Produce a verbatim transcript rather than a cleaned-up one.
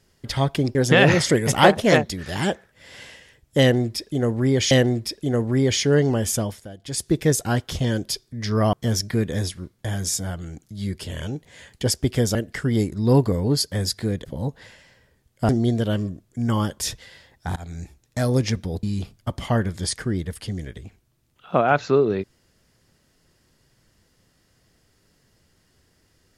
talking as an illustrator. I can't do that. And, you know, reassure, and, you know, reassuring myself that just because I can't draw as good as, as, um, you can, just because I can't create logos as good, uh, doesn't mean that I'm not, um, eligible to be a part of this creative community. Oh, absolutely.